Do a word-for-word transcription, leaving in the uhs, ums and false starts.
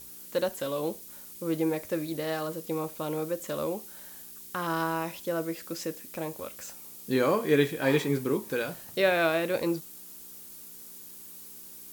teda celou. Uvidím, jak to vyjde, ale zatím mám v plánu obět celou. A chtěla bych zkusit Crankworks. Jo? Jedeš, a jedeš Innsbruck teda? Jo, jo, jedu Innsbruck.